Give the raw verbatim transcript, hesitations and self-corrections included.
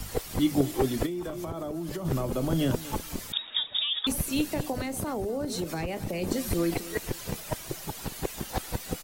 Igor Oliveira para o Jornal da Manhã. A Sica começa hoje e vai até dezoito.